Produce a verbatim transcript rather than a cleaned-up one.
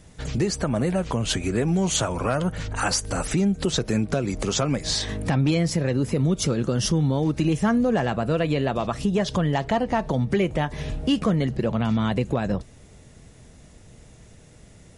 De esta manera conseguiremos ahorrar hasta ciento setenta litros al mes. También se reduce mucho el consumo utilizando la lavadora y el lavavajillas con la carga completa y con el programa adecuado.